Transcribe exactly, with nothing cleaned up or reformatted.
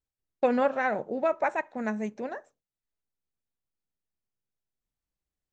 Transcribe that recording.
Sonó raro. ¿Uva pasa con aceitunas?